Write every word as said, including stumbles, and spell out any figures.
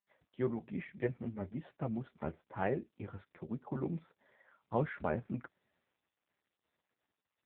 Theologiestudenten und Magister mussten als Teil ihres Curriculums ausschweifend